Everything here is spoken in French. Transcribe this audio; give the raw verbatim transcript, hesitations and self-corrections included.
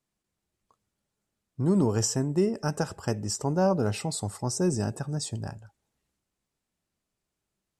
Nuno Resende interprète des standards de la chanson française et internationale.